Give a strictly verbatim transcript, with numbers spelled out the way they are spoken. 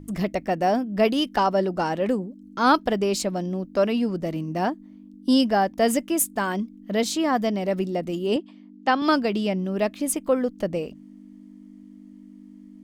ಘಟಕದ ಗಡಿ ಕಾವಲುಗಾರರು ಆ ಪ್ರದೇಶವನ್ನು ತೊರೆಯುವುದರಿಂದ, ಈಗ ತಜಕಿಸ್ತಾನ್ ರಶಿಯಾದ ನೆರವಿಲ್ಲದೆಯೇ ತಮ್ಮ ಗಡಿಯನ್ನು ರಕ್ಷಿಸಿಕೊಳ್ಳುತ್ತದೆ.